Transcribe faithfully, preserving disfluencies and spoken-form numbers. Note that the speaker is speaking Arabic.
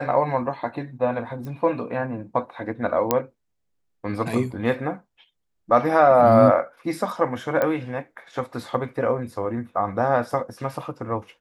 احنا اول ما نروح اكيد هنبقى حاجزين فندق، يعني نحط حاجتنا الاول ونظبط ايوه. دنيتنا. مم. بعدها في صخرة مشهورة قوي هناك، شفت صحابي كتير قوي متصورين عندها صخ... اسمها صخرة الروضة.